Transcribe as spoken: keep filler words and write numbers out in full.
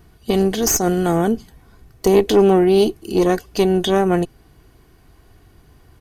என்று சொன்னான். தேற்றுமொழி இறக்கின்ற மணி.